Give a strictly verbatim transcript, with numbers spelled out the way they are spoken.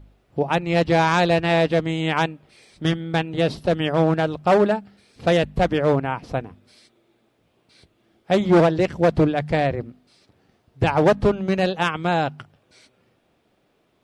وأن يجعلنا جميعا ممن يستمعون القول فيتبعون أحسنه. أيها الإخوة الأكارم، دعوة من الأعماق